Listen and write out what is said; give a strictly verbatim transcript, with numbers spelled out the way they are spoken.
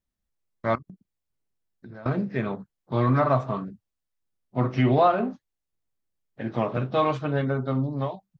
Claro, realmente no, por una razón. Porque igual el conocer todos los pensamientos de todo el mundo